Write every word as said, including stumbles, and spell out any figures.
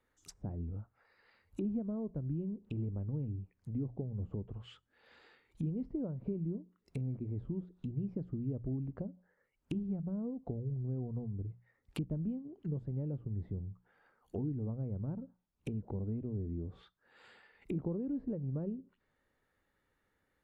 salva. Es llamado también el Emanuel, Dios con nosotros. Y en este evangelio, en el que Jesús inicia su vida pública, es llamado con un nuevo nombre, que también nos señala su misión. Hoy lo van a llamar el Cordero de Dios. El Cordero es el animal